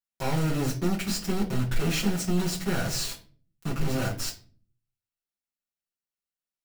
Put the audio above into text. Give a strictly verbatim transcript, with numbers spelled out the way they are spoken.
All that is interesting in patients in distress, he presents.